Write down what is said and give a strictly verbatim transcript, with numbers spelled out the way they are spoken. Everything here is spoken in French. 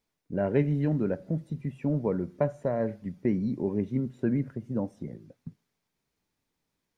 La révision de la Constitution voit le passage du pays au régime semi-présidentiel.